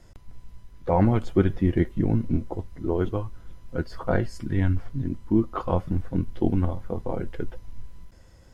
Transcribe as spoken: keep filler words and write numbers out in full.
Damals wurde die Region um Gottleuba als Reichslehen von den Burggrafen von Dohna verwaltet.